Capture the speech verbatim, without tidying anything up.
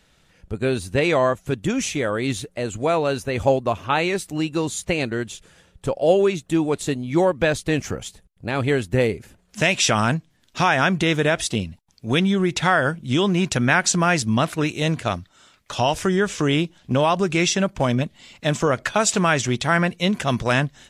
because they are fiduciaries as well as they hold the highest legal standards to always do what's in your best interest. Now here's Dave. Thanks, Sean. Hi, I'm David Epstein. When you retire, you'll need to maximize monthly income. Call for your free, no-obligation appointment, and for a customized retirement income plan,